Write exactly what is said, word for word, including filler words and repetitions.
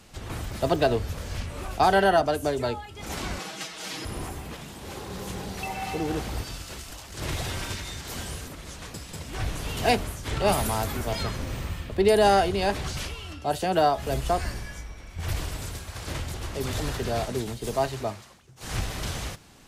Dapat gak tuh? Ah, ada, ada, balik, balik, balik. Aduh, aduh. Eh, ya mati Farsha. Tapi dia ada ini ya. Farsha udah flame shot. Eh, bisa masih ada, aduh, masih ada pasif bang.